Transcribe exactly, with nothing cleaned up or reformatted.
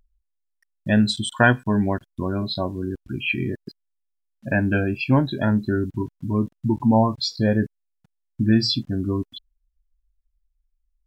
and subscribe for more tutorials. I'll really appreciate it. And uh, if you want to enter book, book, bookmarks to edit this, you can go to